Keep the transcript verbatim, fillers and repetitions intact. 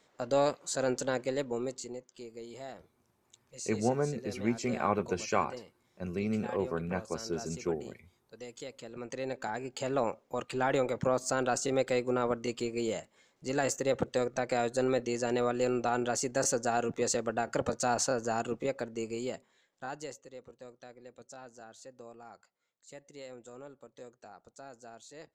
अधोसंरचना के लिए भूमि चिन्हित की गई है। A woman is reaching out of the shot and leaning over necklaces and jewelry. तो देखिए, खेल मंत्री ने कहा कि खेलों और खिलाड़ियों के प्रोत्साहन राशि में कई गुना वृद्धि की गई है। जिला स्तरीय प्रतियोगिता के आयोजन में दी जाने वाली अनुदान राशि दस हजार रुपये से बढ़ाकर पचास हजार रुपये कर दी गई है। राज्य स्तरीय प्रतियोगिता के लिए पचास हजार से दो लाख, क्षेत्रीय एवं जोनल प्रतियोगिता पचास हजार से